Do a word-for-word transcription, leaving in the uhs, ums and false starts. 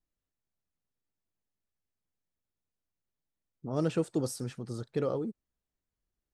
ما هو انا شفته بس مش متذكره قوي.